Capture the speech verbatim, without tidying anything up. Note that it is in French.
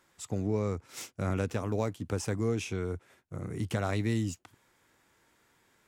Parce qu'on voit un latéral droit qui passe à gauche euh, et qu'à l'arrivée, il